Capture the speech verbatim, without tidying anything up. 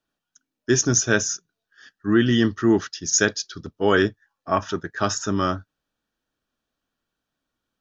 "Business has really improved," he said to the boy after the customer